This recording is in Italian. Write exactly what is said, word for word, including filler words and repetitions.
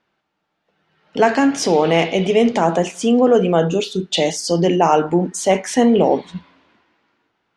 La canzone è diventata il singolo di maggior successo dell'album Sex and Love.